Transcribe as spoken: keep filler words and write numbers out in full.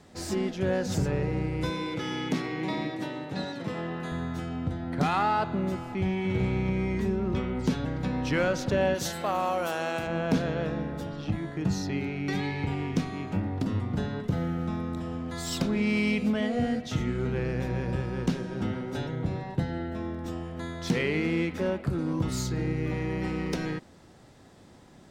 Sea-dress lake, cotton fields, just as far as you could see. Sweet medjool, take a cool sip.